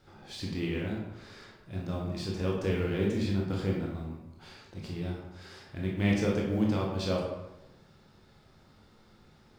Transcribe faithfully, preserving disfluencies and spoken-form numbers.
studeren. En dan is het heel theoretisch in het begin. En dan denk je, ja. En ik merkte dat ik moeite had mezelf